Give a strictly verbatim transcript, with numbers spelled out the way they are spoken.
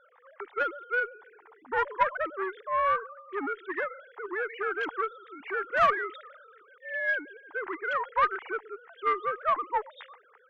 We can have a partnership with the government.